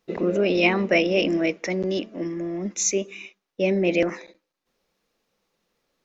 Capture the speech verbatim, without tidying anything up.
amaguru yambaye inkweto ni umunsi yemerewe